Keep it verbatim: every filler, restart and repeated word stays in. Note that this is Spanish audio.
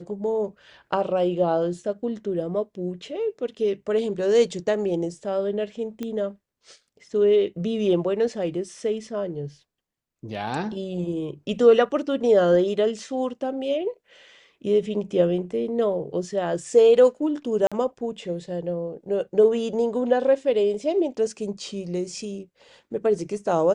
como arraigado esta cultura mapuche, porque, por ejemplo, de hecho también he estado en Argentina, estuve, viví en Buenos Aires seis años ¿Ya? y, y tuve la oportunidad de ir al sur también y definitivamente no, o sea, cero cultura mapuche, o sea, no, no, no vi ninguna referencia, mientras que en Chile sí me parece que estaba